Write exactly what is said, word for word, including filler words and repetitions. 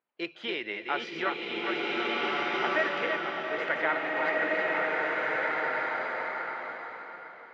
e chiede al signor King: ma perché questa carne costa così?